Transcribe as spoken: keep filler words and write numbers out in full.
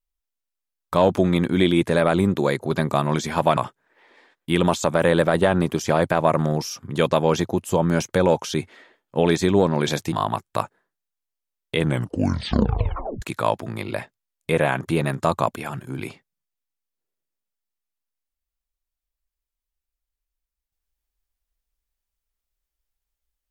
Kaupungin yliliitelevä lintu ei kuitenkaan olisi havana. Ilmassa väreilevä jännitys ja epävarmuus, jota voisi kutsua myös peloksi, olisi luonnollisesti maamatta. Ennen kuin sulki kaupungille erään pienen takapihan yli.